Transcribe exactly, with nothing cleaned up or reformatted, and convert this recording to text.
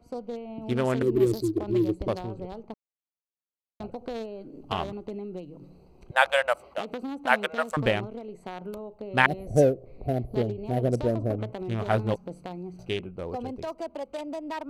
de Even when nobody else is cuando ya estén dadas de alta. Tiempo que todavía no tienen vello. Not good enough from Dumb. Not good enough from Bam. Matt Hurt, hamstring. Not gonna blame him. You know, has no skated though. Comentó que pretenden dar